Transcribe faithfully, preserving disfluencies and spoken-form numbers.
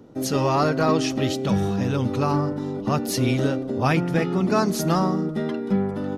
Zur Waldau spricht doch hell und klar, hat Ziele weit weg und ganz nah.